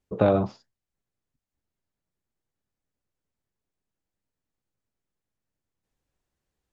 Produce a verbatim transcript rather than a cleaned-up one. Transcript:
Cortado.